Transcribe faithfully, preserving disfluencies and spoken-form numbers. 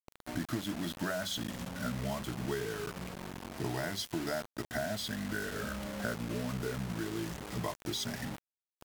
because it was grassy and wanted wear, though as for that the passing there had worn them really about the same.